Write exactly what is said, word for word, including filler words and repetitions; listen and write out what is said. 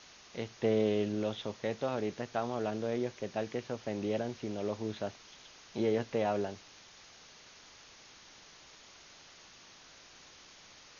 este, los objetos, ahorita estábamos hablando de ellos, qué tal que se ofendieran si no los usas y ellos te hablan.